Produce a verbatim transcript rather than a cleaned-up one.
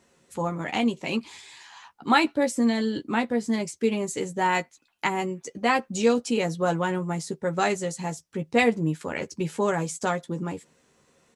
form or anything. My personal, my personal experience is that, and that Jyoti as well, one of my supervisors, has prepared me for it before I start with my